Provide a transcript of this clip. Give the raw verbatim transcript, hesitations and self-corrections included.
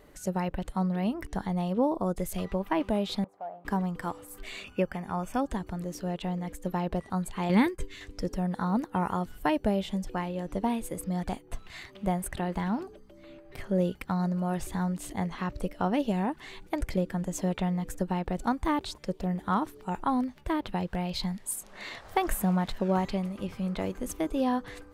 the Vibrate on ring to enable or disable vibrations for incoming calls. You can also tap on the switcher next to Vibrate on silent to turn on or off vibrations while your device is muted. Then scroll down, click on more sounds and haptic over here, and click on the switcher next to Vibrate on touch to turn off or on touch vibrations. Thanks so much for watching. If you enjoyed this video,